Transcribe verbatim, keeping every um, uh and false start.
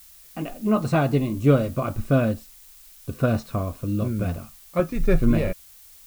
And not to say I didn't enjoy it, but I preferred the first half a lot mm. better. I did definitely. Yeah.